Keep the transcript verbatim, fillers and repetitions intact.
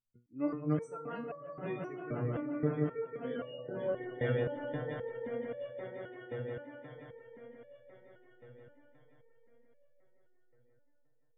No, no está mal, pero